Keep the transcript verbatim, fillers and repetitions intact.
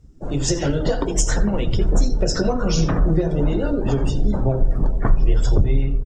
Et vous êtes un auteur extrêmement éclectique, parce que moi, quand j'ai ouvert Vénénum, je me suis dit, bon, je vais retrouver